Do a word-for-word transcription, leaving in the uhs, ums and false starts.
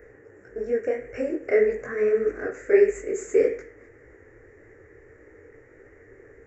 You get paid every time a phrase is said.